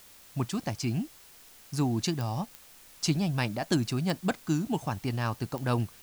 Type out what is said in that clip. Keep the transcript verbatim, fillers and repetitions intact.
một chút tài chính. Dù trước đó, chính anh Mạnh đã từ chối nhận bất cứ một khoản tiền nào từ cộng đồng